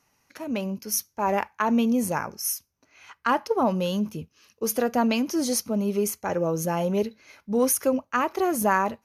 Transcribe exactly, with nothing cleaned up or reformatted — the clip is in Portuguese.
medicamentos para amenizá-los. Atualmente, os tratamentos disponíveis para o Alzheimer buscam atrasar